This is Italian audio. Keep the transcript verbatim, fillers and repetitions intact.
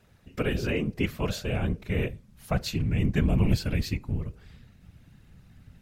presenti, forse anche facilmente, ma non ne sarei sicuro.